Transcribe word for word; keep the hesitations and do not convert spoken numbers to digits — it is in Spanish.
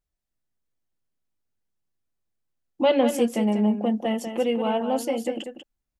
Bueno, sí, teniendo en cuenta eso, pero igual, no sé, yo creo